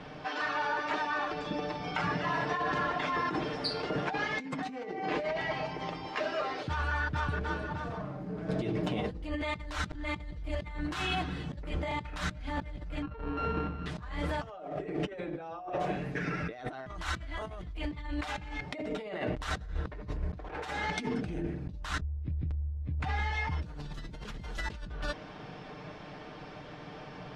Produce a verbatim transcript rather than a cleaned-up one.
Get the can. Looking at, looking at, looking at me. Look at that, how they looking. Eyes up. Oh, get the can, dog. Yeah, sir. Looking at me. Get the cannon. Get the cannon.